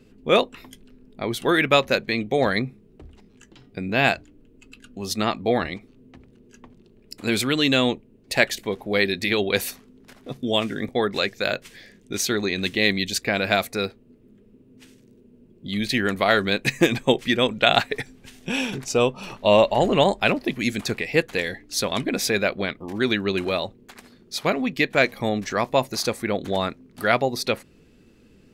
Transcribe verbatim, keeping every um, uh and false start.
Well, I was worried about that being boring, and that was not boring. There's really no textbook way to deal with a wandering horde like that this early in the game. You just kind of have to use your environment and hope you don't die. So, uh, all in all, I don't think we even took a hit there. So I'm going to say that went really, really well. So why don't we get back home, drop off the stuff we don't want, grab all the stuff